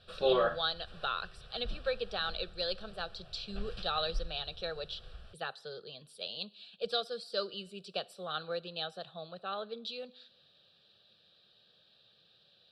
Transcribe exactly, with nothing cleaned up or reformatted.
Four. In one box. And if you break it down, it really comes out to two dollars a manicure, which is absolutely insane. It's also so easy to get salon-worthy nails at home with Olive and June.